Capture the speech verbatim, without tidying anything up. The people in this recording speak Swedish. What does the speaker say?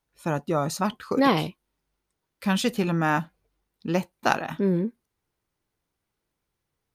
för att jag är svartsjuk. Nej. Kanske till och med lättare. Mm.